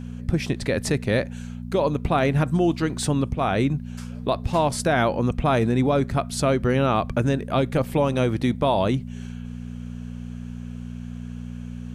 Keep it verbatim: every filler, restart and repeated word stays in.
pushing it to get a ticket. Got on the plane, had more drinks on the plane, like passed out on the plane. Then he woke up sobering up, and then I got flying over Dubai.